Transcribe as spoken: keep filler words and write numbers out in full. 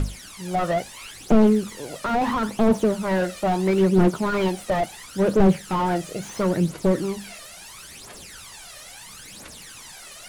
Love it. And I have also heard from many of my clients that work-life balance is so important.